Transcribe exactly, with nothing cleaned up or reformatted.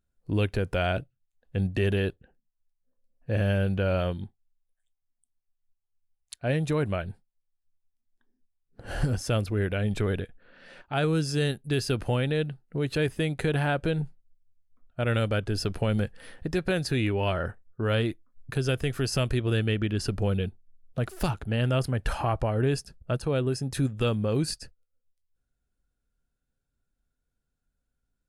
looked at that and did it. And um, I enjoyed mine. That sounds weird. I enjoyed it. I wasn't disappointed, which I think could happen. I don't know about disappointment. It depends who you are, right? Because I think for some people, they may be disappointed. Like, fuck, man, that was my top artist. That's who I listen to the most.